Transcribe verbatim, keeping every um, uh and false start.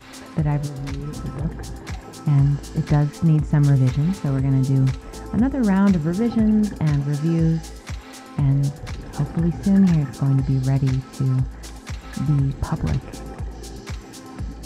that I've reviewed the book, and it does need some revision, so we're going to do another round of revisions and reviews, and hopefully soon here it's going to be ready to be public.